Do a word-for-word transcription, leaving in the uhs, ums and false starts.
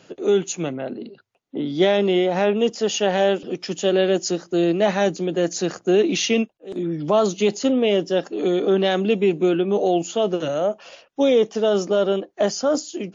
ölçməməliyik. Yəni, hər neçə şəhər küçələrə çıxdı, nə həcmidə çıxdı, işin vazgeçilməyəcək önəmli bir bölümü olsa da, bu etirazların əsas